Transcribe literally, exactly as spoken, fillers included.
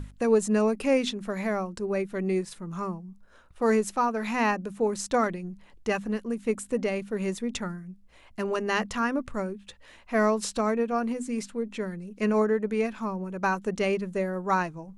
There was no occasion for Harold to wait for news from home, for his father had, before starting, definitely fixed the day for his return, and when that time approached, Harold started on his eastward journey in order to be at home at about the date of their arrival.